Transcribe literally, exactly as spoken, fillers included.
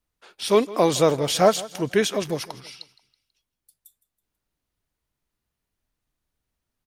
Són els herbassars propers als boscos.